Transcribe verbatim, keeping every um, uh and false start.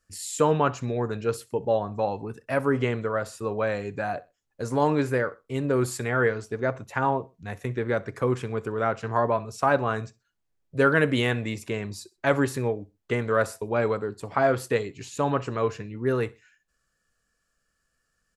so much more than just football involved with every game the rest of the way, that as long as they're in those scenarios, they've got the talent, and I think they've got the coaching with or without Jim Harbaugh on the sidelines. They're going to be in these games every single game the rest of the way, whether it's Ohio State, just so much emotion. You really,